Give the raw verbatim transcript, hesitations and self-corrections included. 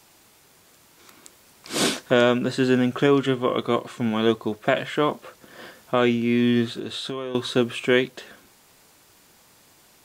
Um, this is an enclosure that I got from my local pet shop. I use a soil substrate